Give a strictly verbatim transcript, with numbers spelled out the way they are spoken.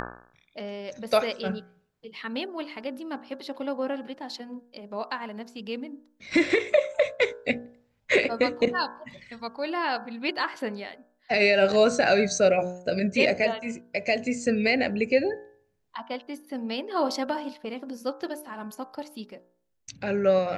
آآ بس تحفة. يعني الحمام والحاجات دي ما باحبش آكلها برّه البيت عشان آآ باوقّع على نفسي جامد. فباكلها باكلها في البيت أحسن يعني. هي رغوصة قوي بصراحة. طب انتي جدًا. اكلتي اكلتي السمان قبل كده؟ أكلت السمان، هو شبه الفراخ بالضبط بس على مسكّر سيكا. الله.